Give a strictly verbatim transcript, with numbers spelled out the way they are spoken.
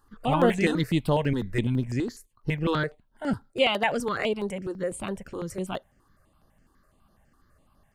Honestly, if you told him it didn't exist, he'd be like, huh. Yeah, that was what Aiden did with the Santa Claus. He was like,